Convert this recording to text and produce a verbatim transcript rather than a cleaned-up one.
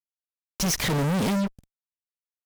diskriminering